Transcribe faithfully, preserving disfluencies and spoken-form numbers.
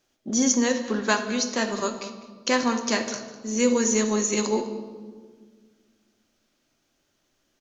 dix-neuf boulevard Gustave Roch, quarante-quatre, zéro zéro zéro